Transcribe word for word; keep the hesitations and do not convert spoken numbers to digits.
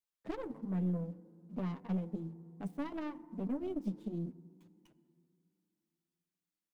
karin kumallo da alade, kasala da nauyin jiki.